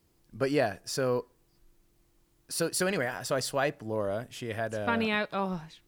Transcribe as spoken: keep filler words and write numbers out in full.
But yeah, so so so anyway, so I swipe Laura. She had it's a funny. I, oh,